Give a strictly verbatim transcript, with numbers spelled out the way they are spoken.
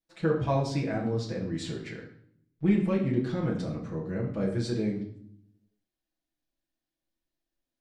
Healthcare policy analyst and researcher. We invite you to comment on the program by visiting